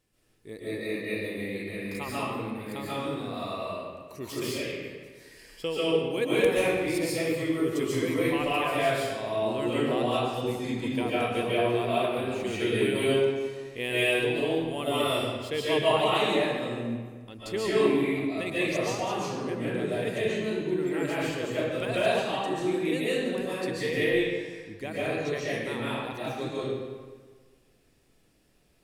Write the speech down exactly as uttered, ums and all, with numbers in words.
in, in, in, in a common, in a common uh, crusade. So, so with, with that being said, which is a great podcast, uh, learn a lot. Hopefully people got the value out of it. I'm sure they will. And don't want to say bye-bye yet until we thank our sponsor. Remember that Edgemont International has got the best opportunity in the planet today. You've got to go check them out.